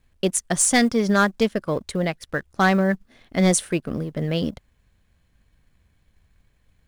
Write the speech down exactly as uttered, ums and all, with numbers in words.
Its ascent is not difficult to an expert climber and has frequently been made.